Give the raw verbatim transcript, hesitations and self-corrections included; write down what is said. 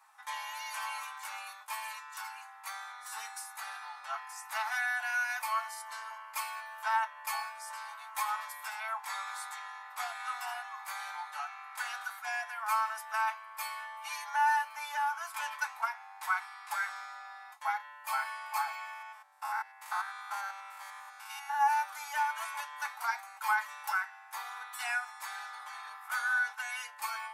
Six little ducks that I once knew, fat one, skinny ones, fair ones too. But the one little duck with the feather on his back, he led the others with the quack, quack, quack, quack, quack, quack. He led the others with the quack, quack, quack. Down to the river they would